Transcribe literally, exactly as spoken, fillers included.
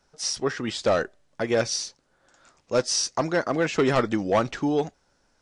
Let's, where should we start? I guess let's. I'm gonna I'm gonna show you how to do one tool,